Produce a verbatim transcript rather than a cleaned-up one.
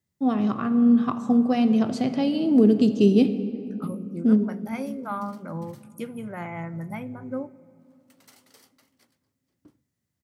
Ngoài họ ăn họ không quen thì họ sẽ thấy mùi nó kỳ kỳ ấy. Ừ, nhiều lúc Ừm. mình thấy ngon đồ, giống như là mình thấy mắm ruốc.